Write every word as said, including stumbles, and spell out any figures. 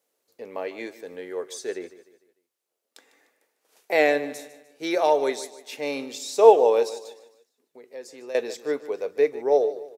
in my youth in New York City. And he always changed soloist as he led his group with a big roll.